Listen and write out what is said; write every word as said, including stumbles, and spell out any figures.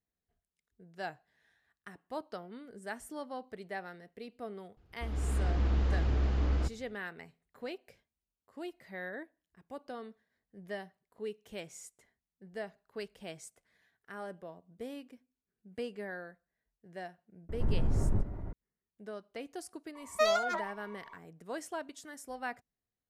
the. A potom za slovo pridávame príponu s, t. Čiže máme quick, quicker a potom the quickest, the quickest. Alebo big, bigger, the biggest. Do tejto skupiny slov dávame aj dvojslabičné slová,